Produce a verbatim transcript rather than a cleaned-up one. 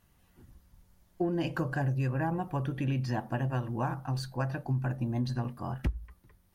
Un ecocardiograma pot utilitzar per avaluar els quatre compartiments del cor.